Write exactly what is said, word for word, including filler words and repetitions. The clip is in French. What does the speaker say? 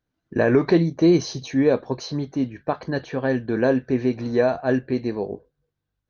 La localité est située à proximité du parc naturel de l'Alpe Veglia Alpe d'Evoro.